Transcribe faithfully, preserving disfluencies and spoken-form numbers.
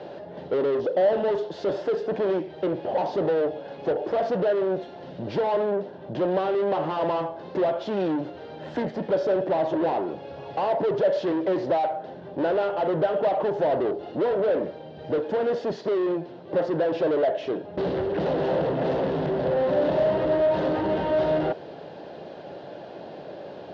It is almost statistically impossible for President John Dramani Mahama to achieve fifty percent plus one. Our projection is that Nana Addo Dankwa Akufo-Addo will win the twenty sixteen presidential election.